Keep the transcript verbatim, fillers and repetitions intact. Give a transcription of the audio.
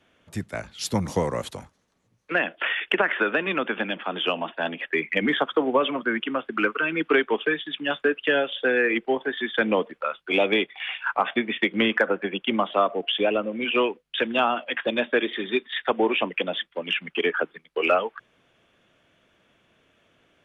στον χώρο αυτό. Ναι. Κοιτάξτε, δεν είναι ότι δεν εμφανιζόμαστε ανοιχτοί. Εμείς αυτό που βάζουμε από τη δική μας την πλευρά είναι οι προϋποθέσεις μιας τέτοιας ε, υπόθεσης ενότητας. Δηλαδή, αυτή τη στιγμή, κατά τη δική μας άποψη, αλλά νομίζω σε μια εκτενέστερη συζήτηση θα μπορούσαμε και να συμφωνήσουμε, κύριε Χατζηνικολάου,